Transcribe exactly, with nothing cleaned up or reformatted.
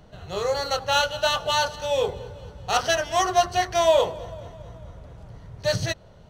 نورونه له تاسو دا خواست کوو اخر موږ به څه کوو